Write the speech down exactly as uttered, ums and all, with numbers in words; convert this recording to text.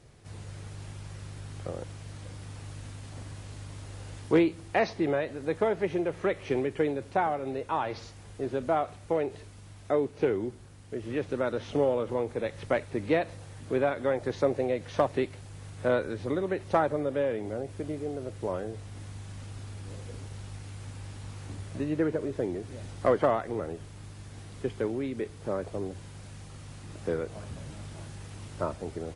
Fine. We estimate that the coefficient of friction between the tower and the ice is about zero point zero two, which is just about as small as one could expect to get without going to something exotic. Uh, it's a little bit tight on the bearing, Manny. Could you give me the pliers? Did you do it up with your fingers? Yeah. Oh, it's all right, I can manage. Just a wee bit tight on the pivot. Ah, thank you, man.